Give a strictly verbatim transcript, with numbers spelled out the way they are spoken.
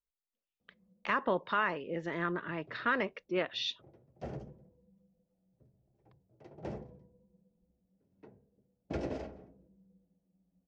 Apple pie is an iconic dish.